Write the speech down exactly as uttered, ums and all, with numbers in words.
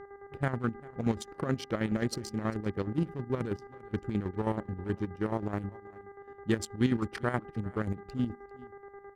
cavern almost crunched Dionysus and I like a leaf of lettuce between a raw and rigid jawline. Yes, we were trapped in granite teeth.